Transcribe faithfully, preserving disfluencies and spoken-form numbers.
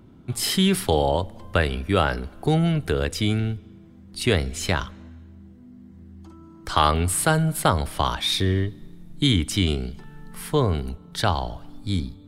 七佛本愿功德经卷下，唐三藏法师意境奉诏译。